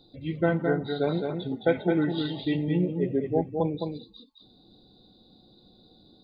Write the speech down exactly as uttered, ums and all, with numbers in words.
Dubin-Johnson est une pathologie bénigne et de bon pronostic.